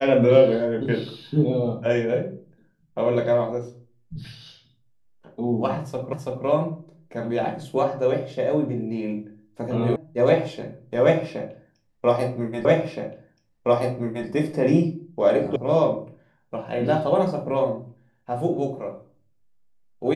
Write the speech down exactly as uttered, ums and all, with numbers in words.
حاجه ندرجه يعني كده. اه. ايوه ايوه. هقول لك انا واحده. واحد سكران سكران كان بيعاكس واحده وحشه قوي بالليل، فكان بيقول يا وحشه يا وحشه. راحت من وحشه، راحت ملتفتة ليه وقالت له سكران. راح قايل لها طب انا سكران، هفوق بكره.